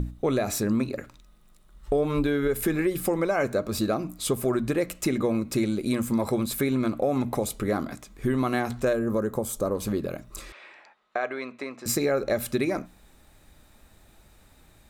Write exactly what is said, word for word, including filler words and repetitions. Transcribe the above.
och läser mer. Om du fyller i formuläret där på sidan så får du direkt tillgång till informationsfilmen om kostprogrammet. Hur man äter, vad det kostar och så vidare. Är du inte intresserad efter det